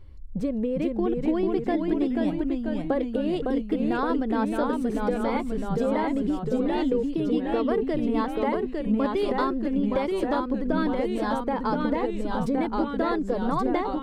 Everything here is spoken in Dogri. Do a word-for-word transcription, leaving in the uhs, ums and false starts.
जे मेरे कोल कोई विकल्प नहीं है पर एह् इक नामनासब सिस्टम ऐ जेह्ड़ा मिगी उ'नें लोकें गी कवर करने आस्तै मते आमदनी टैक्स दा भुगतान करने आस्तै आखदा ऐ जि'नें भुगतान करना होंदा ऐ।